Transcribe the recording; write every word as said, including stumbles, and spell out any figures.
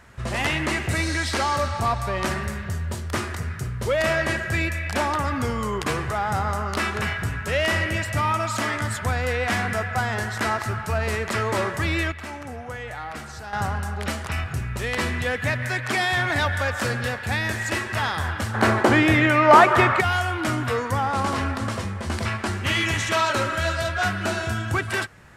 And your fingers started popping. Well, your feet wanna move around. Then you start to swing and sway, and the band starts to play to a real cool way out sound. Then you get the can't help it, and you can't sit down. Feel like you gotta move around. Need a shot of rhythm and blues. With